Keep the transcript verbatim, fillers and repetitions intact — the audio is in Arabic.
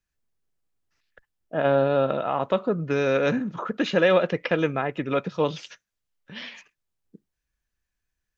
آه، اعتقد آه، ما كنتش هلاقي وقت اتكلم معاكي دلوقتي خالص.